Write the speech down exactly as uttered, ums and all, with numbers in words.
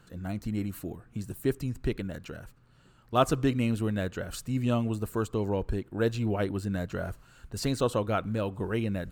in nineteen eighty-four. He's the fifteenth pick in that draft. Lots of big names were in that draft. Steve Young was the first overall pick. Reggie White was in that draft. The Saints also got Mel Gray in that